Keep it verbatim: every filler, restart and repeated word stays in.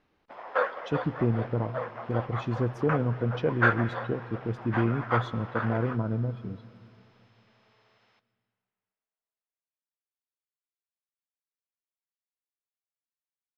C'è chi teme però che la precisazione non cancelli il rischio che questi beni possano tornare in mano ai mafiosi.